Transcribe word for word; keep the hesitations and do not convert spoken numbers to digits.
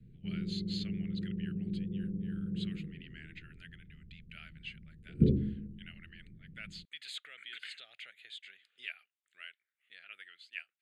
was someone is going to be your multi your your social media manager, and they're going to do a deep dive and shit like that. You know what I mean? Like that's need to scrub your Star Trek history. Yeah. Right. Yeah. I don't think it was. Yeah.